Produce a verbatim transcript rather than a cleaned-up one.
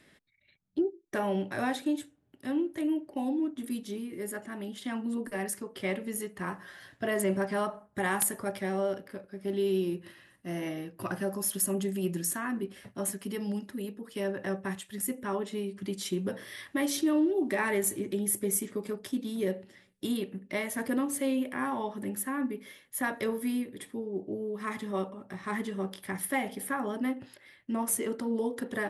Então, eu acho que a gente, eu não tenho como dividir exatamente. Tem alguns lugares que eu quero visitar. Por exemplo, aquela praça com aquela, com aquele, é, com aquela construção de vidro, sabe? Nossa, eu queria muito ir porque é, é a parte principal de Curitiba. Mas tinha um lugar es- em específico que eu queria ir, é, só que eu não sei a ordem, sabe? Sabe, eu vi, tipo, o Hard Rock, Hard Rock Café que fala, né? Nossa, eu tô louca